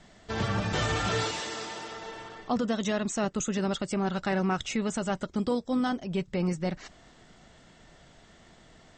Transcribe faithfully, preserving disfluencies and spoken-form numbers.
Алдыдагы жарым саат ушул жана башка темаларга кайрылмакчыбыз. Азаттыктын толкунунан кетпеңиздер.